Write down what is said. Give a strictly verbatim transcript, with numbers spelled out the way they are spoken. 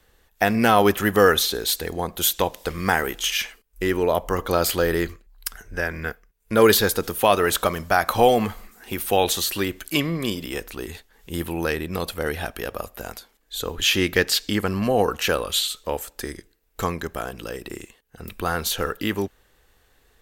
And now it reverses. They want to stop the marriage. Evil upper class lady then notices that the father is coming back home. He falls asleep immediately. Evil lady not very happy about that. So she gets even more jealous of the concubine lady and plans her evil.